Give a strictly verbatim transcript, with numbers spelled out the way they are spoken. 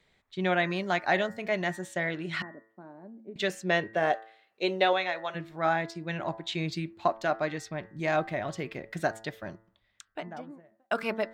Do you know what I mean? Like, I don't think I necessarily had a plan. It just meant that in knowing I wanted variety, when an opportunity popped up, I just went, yeah, okay, I'll take it because that's different. But that was it. Okay, but